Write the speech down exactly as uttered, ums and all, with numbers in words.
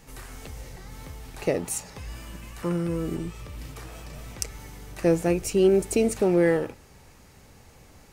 kids. Um, because like teens, teens can wear